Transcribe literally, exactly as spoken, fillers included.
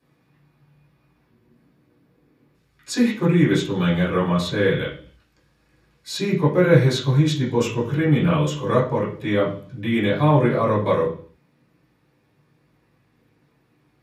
Tsihko riivistumenge roma seele. Siiko perehesko histiposko kriminaalsko raporttia diine auri arobaro.